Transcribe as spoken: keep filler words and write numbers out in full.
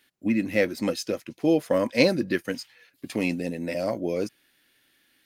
we didn't have as much stuff to pull from. And the difference between then and now was